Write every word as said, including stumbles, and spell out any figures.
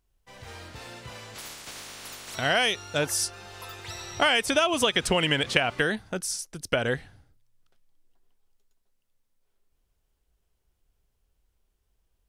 All right, that's all right. So that was like a twenty minute chapter. That's that's better.